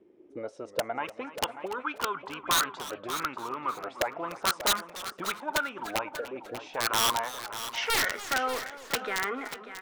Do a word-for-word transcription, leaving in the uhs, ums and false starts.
in the system. And I think before we go deeper into the doom and gloom of the recycling system, do we have any light that we can shed on it? Sure. So, again,